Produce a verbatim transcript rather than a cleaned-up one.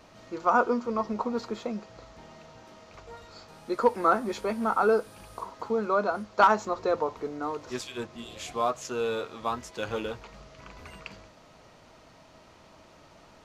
Hier war irgendwo noch ein cooles Geschenk. Wir gucken mal, wir sprechen mal alle coolen Leute an. Da ist noch der Bob, genau. Hier ist wieder die schwarze Wand der Hölle.